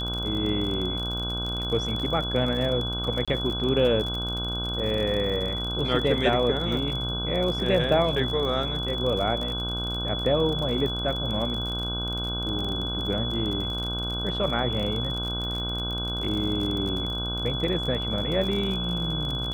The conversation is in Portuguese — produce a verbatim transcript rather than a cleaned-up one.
E, tipo assim, que bacana, né? Como é que a cultura é, ocidental aqui... É ocidental, é, chegou né? lá, né? Chegou lá, né? Até uma ilha tá com o nome do, do grande personagem aí, né? E bem interessante, mano. E ali em